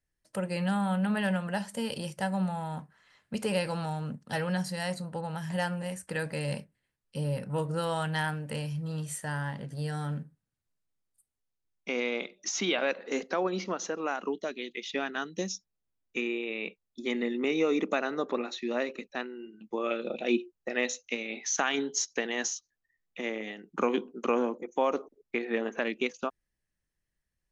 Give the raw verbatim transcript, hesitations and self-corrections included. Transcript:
porque no, no me lo nombraste y está como, viste que hay como algunas ciudades un poco más grandes, creo que eh, Bogotá, Nantes, Niza, Lyon. Eh, sí, a ver, está buenísimo hacer la ruta que te llevan antes eh, y en el medio ir parando por las ciudades que están por ahí. Tenés eh, Sainz, tenés eh, Ro- Roquefort, que es de donde está el queso.